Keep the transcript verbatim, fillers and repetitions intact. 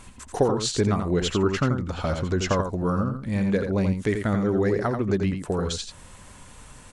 of course, did not wish to return to the hut of their charcoal burner, and at length they found their way out of the deep forest.